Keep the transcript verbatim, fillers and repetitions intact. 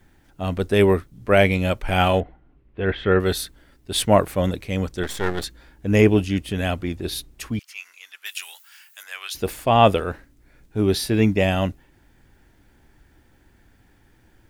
uh, but they were bragging up how their service, the smartphone that came with their service, enabled you to now be this tweeting individual. And there was the father who was sitting down